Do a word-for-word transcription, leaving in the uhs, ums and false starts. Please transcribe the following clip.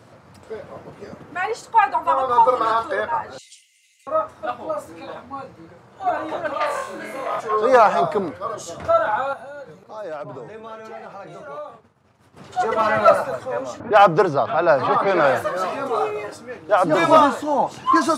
معليش تقعد اون فا نهضر معاها دقيقه راه خلاص الحمال هي راح نكمل ها يا عبدو يا عبد الرزاق علاه شوف هنا يا عبد الرزاق